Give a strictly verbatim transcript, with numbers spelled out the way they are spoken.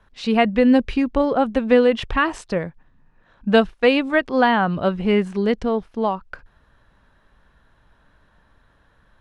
She had been the pupil of the village pastor, the favorite lamb of his little flock.